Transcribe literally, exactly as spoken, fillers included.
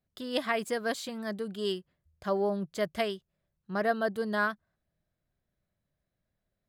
ꯀꯤ ꯍꯥꯏꯖꯕꯁꯤꯡ ꯑꯗꯨꯒꯤ ꯊꯧꯑꯣꯡ ꯆꯠꯊꯩ, ꯃꯔꯝ ꯑꯗꯨꯅ